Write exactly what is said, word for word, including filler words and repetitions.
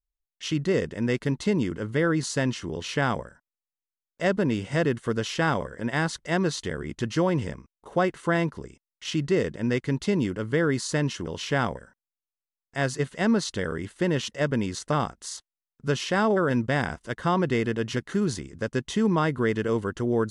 She did, and they continued a very sensual shower. Ebony headed for the shower and asked Emissary to join him. Quite frankly, she did, and they continued a very sensual shower. As if Emissary finished Ebony's thoughts. The shower and bath accommodated a jacuzzi that the two migrated over towards